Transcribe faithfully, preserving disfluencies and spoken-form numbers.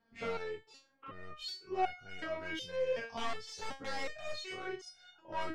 the groups likely originated on separate asteroids or